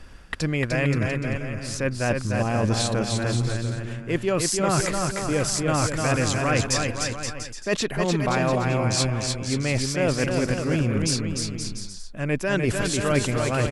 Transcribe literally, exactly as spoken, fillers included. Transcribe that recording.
To me then, then, then said that mildest of men, if you're snuck, you're snuck, that is right. Fetch it home by all means, you may serve it with greens, and it's handy for striking light.